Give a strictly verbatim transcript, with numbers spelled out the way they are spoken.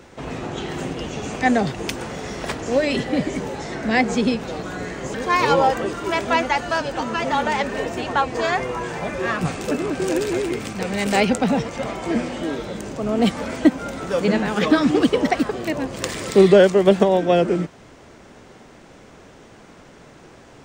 Ano? Uy, magic. Try our flat price diaper with a five dollar N T U C voucher. Dami ng diaper pala. Puno na. Hindi na naman ang muli diaper. Full diaper ba lang ako natin?